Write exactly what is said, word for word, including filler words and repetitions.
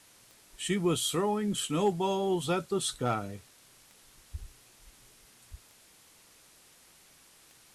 She was throwing snowballs at the sky.